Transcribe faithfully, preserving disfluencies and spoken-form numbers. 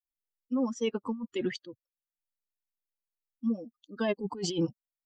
の性格を持ってる人も外国人